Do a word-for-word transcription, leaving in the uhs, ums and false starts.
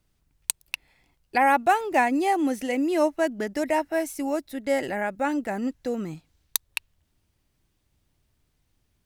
Larabanga nye Moslemiwo ƒe gbedoɖaƒe si wotu ɖe Larabanga nuto me.